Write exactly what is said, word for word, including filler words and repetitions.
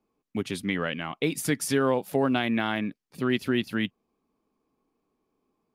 which is me right now. eight six zero, four nine nine, three three three